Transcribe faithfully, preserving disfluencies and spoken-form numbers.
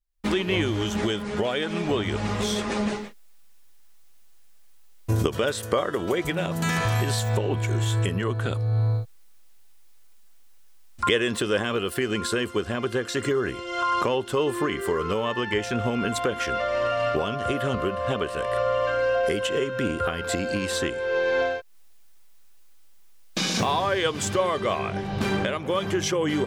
News with Brian Williams. The best part of waking up is Folgers in your cup. Get into the habit of feeling safe with Habitat Security. Call toll-free for a no-obligation home inspection. one eight hundred Habitec. H A B I T E C. I am Star Guy, and I'm going to show you